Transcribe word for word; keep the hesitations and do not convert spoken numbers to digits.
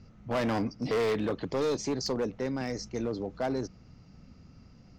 Bueno, eh, lo que puedo decir sobre el tema es que los vocales